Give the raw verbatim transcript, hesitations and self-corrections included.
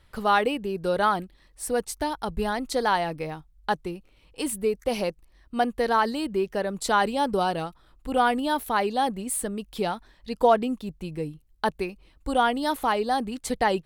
ਖਵਾੜੇ ਦੇ ਦੌਰਾਨ ਸਵੱਛਤਾ ਅਭਿਆਨ ਚਲਾਇਆ ਗਿਆ ਅਤੇ ਇਸ ਦੇ ਤਹਿਤ ਮੰਤਰਾਲੇ ਦੇ ਕਰਮਚਾਰੀਆਂ ਦੁਆਰਾ ਪੁਰਾਣੀਆਂ ਫਾਈਲਾਂ ਦੀ ਸਮੀਖਿਆ ਰਿਕਾਰਡਿੰਗ ਕੀਤੀ ਗਈ ਅਤੇ ਪੁਰਾਣੀਆਂ ਫਾਈਲਾਂ ਦੀ ਛਟਾਈ